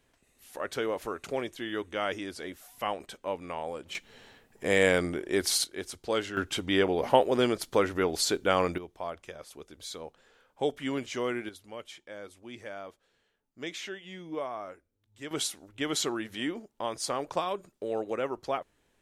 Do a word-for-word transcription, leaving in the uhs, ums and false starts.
I tell you what, for a twenty-three-year-old guy, he is a fount of knowledge. And it's it's a pleasure to be able to hunt with him. It's a pleasure to be able to sit down and do a podcast with him. So hope you enjoyed it as much as we have. Make sure you uh, give us give us a review on SoundCloud or whatever platform